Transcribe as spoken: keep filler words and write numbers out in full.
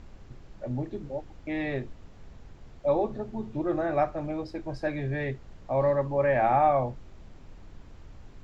É muito bom, porque é outra cultura, né? Lá também você consegue ver a aurora boreal.